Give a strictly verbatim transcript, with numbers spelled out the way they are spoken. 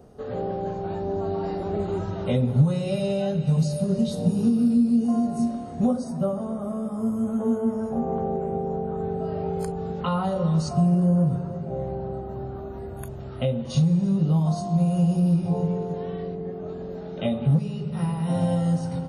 And when those foolish deeds was done, I lost you, and you lost me, and we asked